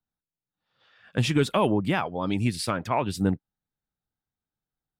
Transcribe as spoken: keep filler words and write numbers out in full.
And she goes, oh, well, yeah. Well, I mean, he's a Scientologist. And then